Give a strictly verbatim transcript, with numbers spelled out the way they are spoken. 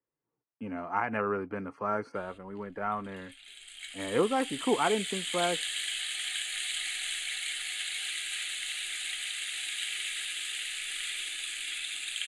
you know, I had never really been to Flagstaff, and we went down there, and it was actually cool. I didn't think Flag.